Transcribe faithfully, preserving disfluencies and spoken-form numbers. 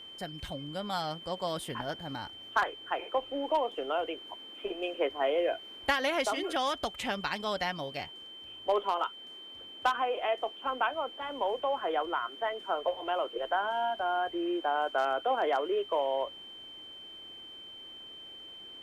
就唔同噶嘛，嗰、那個旋律係咪？係係個副歌嘅旋律有啲唔同，前面其實係一樣。但係你係選咗獨唱版嗰個 demo 嘅？冇錯啦。但係誒獨唱版嗰個 demo 都係有男聲唱嗰個 melody 嘅，噠噠啲噠噠，都係有呢個